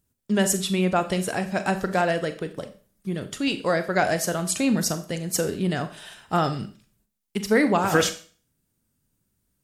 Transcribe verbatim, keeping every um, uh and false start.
message me about things I I forgot I like would like, you know, tweet, or I forgot I said on stream or something. And so, you know, um, it's very wild. The first,